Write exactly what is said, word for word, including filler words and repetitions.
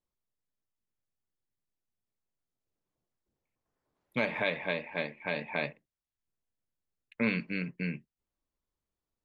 はいはいはいはいはいはい。うんうんうん。